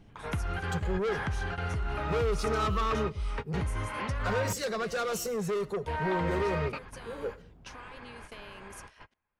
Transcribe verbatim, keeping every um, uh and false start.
tukuwe bwe kinavaamu abesiyaga bakyabasinzeeko mwongeremu